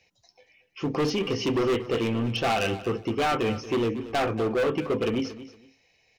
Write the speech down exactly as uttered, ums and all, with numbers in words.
Fu così che si dovette rinunciare al porticato in stile tardo gotico previsto